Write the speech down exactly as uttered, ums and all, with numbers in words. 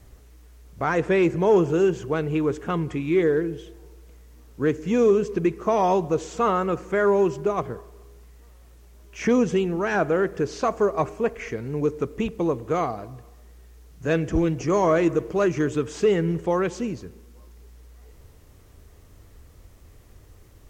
By faith, Moses, when he was come to years, refused to be called the son of Pharaoh's daughter, choosing rather to suffer affliction with the people of God than to enjoy the pleasures of sin for a season.